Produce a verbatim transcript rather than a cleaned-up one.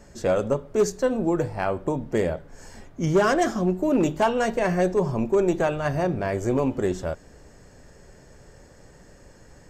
the piston would have to bear. यानी हमको निकालना क्या है, तो हमको निकालना है मैक्सिमम प्रेशर।